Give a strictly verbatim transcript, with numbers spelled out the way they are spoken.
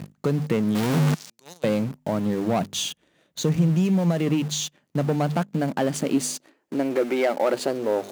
continue going on your watch. So, hindi mo marireach na pumatak ng alas sais ng gabi ang orasan mo